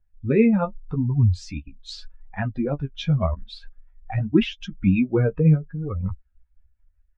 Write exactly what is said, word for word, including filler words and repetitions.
lay out the moon seeds and the other charms, and wish to be where they are going.